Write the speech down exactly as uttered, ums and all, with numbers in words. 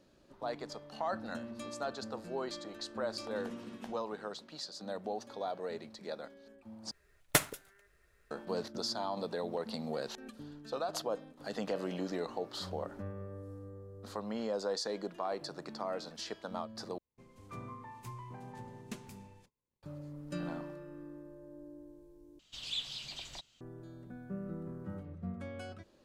Like it's a partner. It's not just a voice to express their well-rehearsed pieces, and they're both collaborating together with the sound that they're working with. So that's what I think every luthier hopes for. For me, as I say goodbye to the guitars and ship them out to the you know.